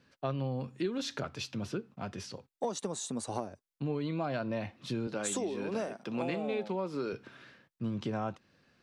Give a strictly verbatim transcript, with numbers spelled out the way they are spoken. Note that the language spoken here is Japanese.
あのヨルシカって知ってます？アーティスト。あ、知ってます知ってます。はい。もう今やねじゅう代にじゅう代ってもう年齢問わず人気な